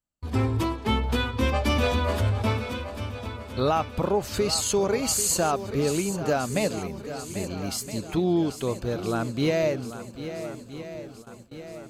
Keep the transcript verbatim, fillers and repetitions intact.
La professoressa Belinda Medlin dell'Istituto per l'Ambiente